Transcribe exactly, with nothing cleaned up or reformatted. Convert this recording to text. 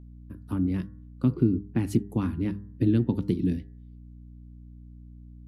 ตอนนี้ก็คือแปดสิบกว่าเนี่ยเป็นเรื่องปกติเลย